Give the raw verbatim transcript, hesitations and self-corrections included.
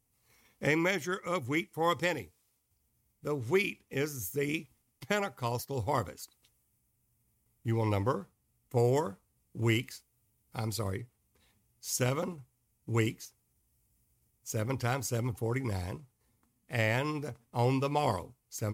A measure of wheat for a penny. The wheat is the Pentecostal harvest. You will number four weeks, I'm sorry, seven weeks, seven times seven, forty-nine, and on the morrow, seven